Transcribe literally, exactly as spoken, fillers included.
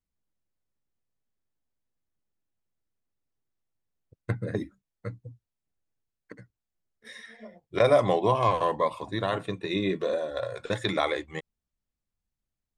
ايوه. لا لا، موضوع بقى خطير، عارف انت ايه بقى داخل على ادمان.